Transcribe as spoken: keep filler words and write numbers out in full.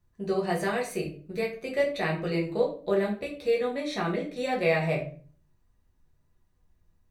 दो हज़ार से व्यक्तिगत ट्रैम्पोलिन को ओलंपिक खेलों में शामिल किया गया है।